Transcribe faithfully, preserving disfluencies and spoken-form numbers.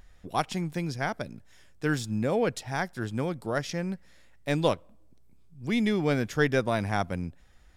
watching things happen. There's no attack. There's no aggression. And look, we knew when the trade deadline happened,